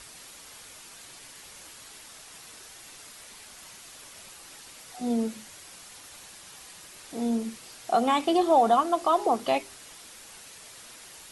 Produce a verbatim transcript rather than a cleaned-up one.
Ừ. Ừ. Ở ngay cái cái hồ đó nó có một cái